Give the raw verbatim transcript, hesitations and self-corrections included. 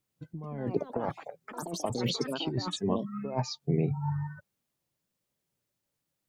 admired the prophet, others accused him of blasphemy.